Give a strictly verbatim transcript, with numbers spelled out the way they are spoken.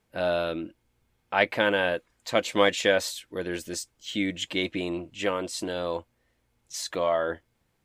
Um, I kind of touch my chest where there's this huge gaping Jon Snow scar,